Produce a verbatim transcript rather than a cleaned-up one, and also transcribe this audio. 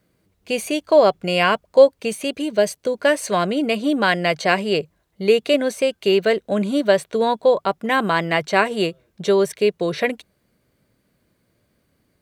किसी को अपने आप को किसी भी वस्तु का स्वामी नहीं मानना चाहिए, लेकिन उसे केवल उन्हीं वस्तुओं को अपना मानना चाहिए, जो उसके पोषण